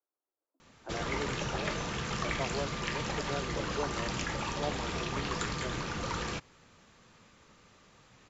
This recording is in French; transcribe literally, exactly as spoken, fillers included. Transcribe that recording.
À la Révolution, la paroisse de Notre-Dame de Boisnel forme la commune de Boisnel.